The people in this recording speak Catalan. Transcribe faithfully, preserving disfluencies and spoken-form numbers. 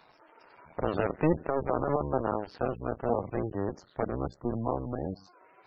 Les articles van abandonar els seus mètodes rígids per un estil molt més